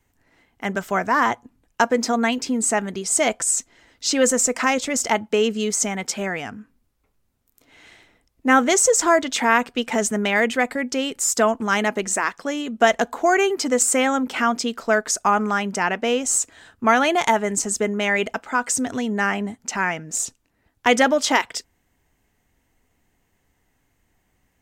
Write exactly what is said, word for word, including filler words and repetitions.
And before that, up until nineteen seventy-six, she was a psychiatrist at Bayview Sanitarium. Now, this is hard to track because the marriage record dates don't line up exactly, but according to the Salem County Clerk's online database, Marlena Evans has been married approximately nine times. I double-checked.